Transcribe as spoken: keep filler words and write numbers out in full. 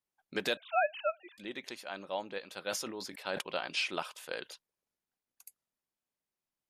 Mit der Zeit schafft dies lediglich einen Raum der Interesselosigkeit oder ein Schlachtfeld.